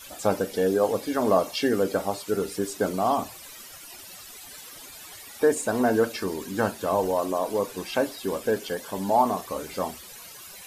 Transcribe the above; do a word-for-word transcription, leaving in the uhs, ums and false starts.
saoจะเกี่ยวกับที่ต้องหลอดชื่อเลยจะ hospital system เนาะแต่สังนายชูยอดจอว่าเราว่าตัวใช้หัวแต่ใจขมอนะก็จง